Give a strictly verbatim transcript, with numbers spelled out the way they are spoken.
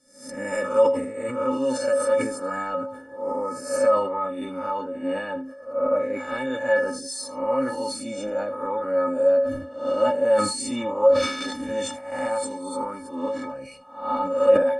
And well, it will set like his lab or the cell where I'm being held at the end. But they kind of had this wonderful C G I program that let them see what the finished castle was going to look like on playback.